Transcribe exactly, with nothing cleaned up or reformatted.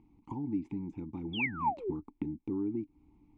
All these things have by one night's work been thoroughly